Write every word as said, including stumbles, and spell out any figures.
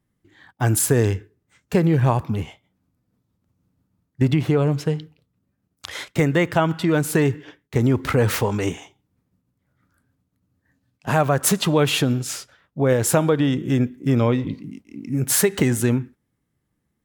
and say, can you help me? Did you hear what I'm saying? Can they come to you and say, can you pray for me? I have had situations where somebody in, you know, in Sikhism,